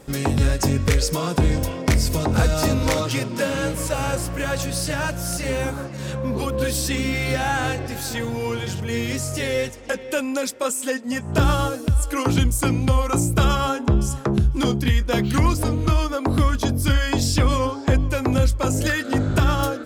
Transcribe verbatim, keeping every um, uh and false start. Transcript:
Меня теперь смотри с фонтана. Одинокий танца, спрячусь от всех. Буду сиять и всего лишь блестеть. Это наш последний танец. Кружимся, но расстанемся. Внутри так грустно, но нам хочется еще. Это наш последний танец.